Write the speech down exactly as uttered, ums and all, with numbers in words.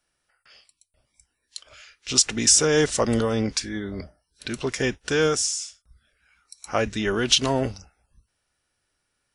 Just to be safe, I'm going to duplicate this, hide the original,